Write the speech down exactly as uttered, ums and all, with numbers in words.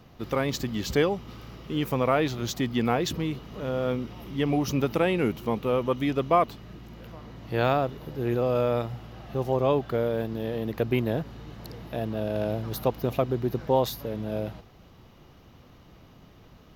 De trein staat hier stil. Een van de reizigers staat hier naast me. Uh, je moest de trein uit, want uh, wat wie er bad? Ja, er is uh, heel veel rook uh, in, in de cabine. En uh, we stopten vlakbij bij de post. En, uh,